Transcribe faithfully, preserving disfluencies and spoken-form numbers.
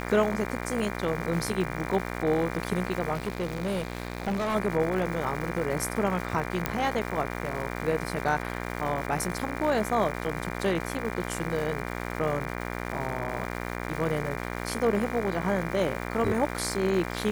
그런 곳의 특징이 좀 음식이 무겁고 또 기름기가 많기 때문에 건강하게 먹으려면 아무래도 레스토랑을 가긴 해야 될 것 같아요. 그래도 제가 어, 말씀 참고해서 좀 적절히 팁을 또 주는 그런 어, 이번에는 시도를 해보고자 하는데 네. 그러면 혹시